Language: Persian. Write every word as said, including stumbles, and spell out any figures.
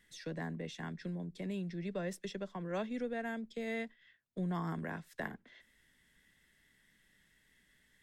شدن بشم، چون ممکنه اینجوری باعث بشه بخوام راهی رو برم که اونا هم رفتن.